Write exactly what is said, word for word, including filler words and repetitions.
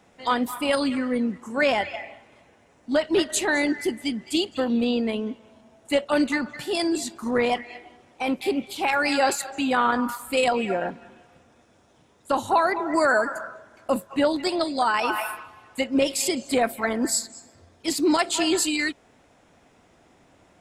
on failure and grit, let me turn to the deeper meaning that underpins grit and can carry us beyond failure. The hard work of building a life that makes a difference is much easier